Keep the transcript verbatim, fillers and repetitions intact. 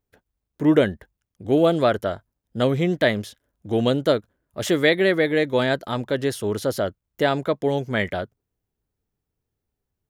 Prudent, Goan वार्ता, Navhind Times, Gomantak अशे वेगळे वेगळे गोंयांत आमकां जे सोर्स आसात, ते आमकां पळोवंक मेळटात.